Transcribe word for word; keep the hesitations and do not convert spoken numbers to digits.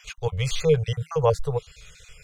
ও বিশ্বের নিম্ন বাস্তবতা